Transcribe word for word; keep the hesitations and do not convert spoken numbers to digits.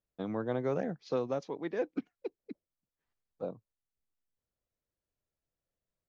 and we're gonna go there. So that's what we did. So